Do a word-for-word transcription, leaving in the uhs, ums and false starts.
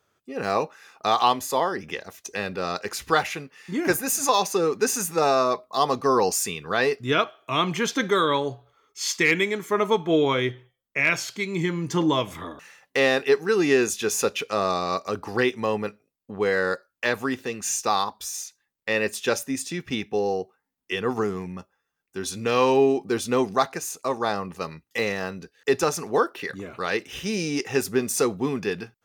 you know, uh, I'm sorry gift and uh, expression. Because yeah. this is also, this is the I'm a girl scene, right? Yep. I'm just a girl standing in front of a boy asking him to love her. And it really is just such a, a great moment where everything stops and it's just these two people in a room. There's no there's no ruckus around them, and it doesn't work here, yeah. right? He has been so wounded